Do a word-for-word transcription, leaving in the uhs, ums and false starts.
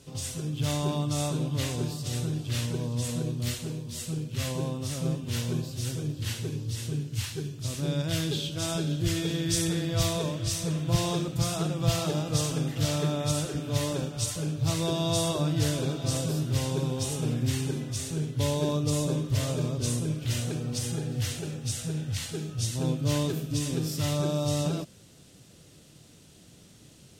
جانم حسین جانم جانم حسین غم عشقت بیاد بال پرور و گردان هوای بزرگی بال و پر کرد مولا